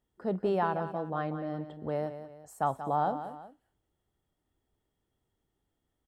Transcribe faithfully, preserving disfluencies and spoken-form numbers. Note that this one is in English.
could be out of alignment with self-love,